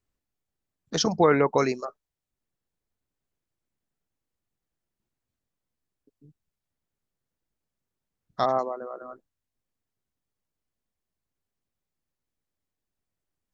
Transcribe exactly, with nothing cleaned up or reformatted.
Es un pueblo, Colima. Ah, vale, vale, vale.